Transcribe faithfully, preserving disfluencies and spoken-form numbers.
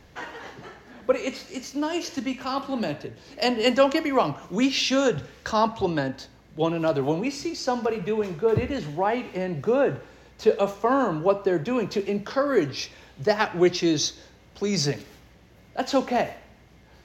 But it's it's nice to be complimented. And, and don't get me wrong, we should compliment one another. When we see somebody doing good, it is right and good to affirm what they're doing, to encourage that which is pleasing. That's okay.